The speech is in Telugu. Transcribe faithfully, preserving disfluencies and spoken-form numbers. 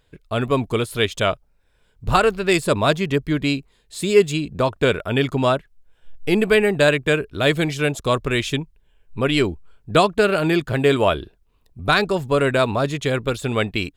అనుపమ్ కులశ్రేష్ఠ, భారతదేశ మాజీ deputy CAG doctor Anil Kumar, independent director life insurance corporation మరియు doctor Anil Khandelwal, bank of Baroda మాజీ చైర్పర్సన్ వంటి